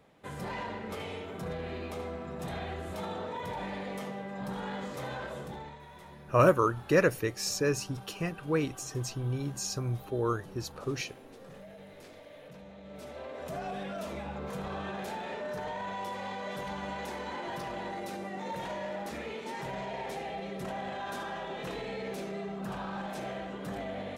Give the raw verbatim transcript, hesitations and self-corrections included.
However, Getafix says he can't wait since he needs some for his potion.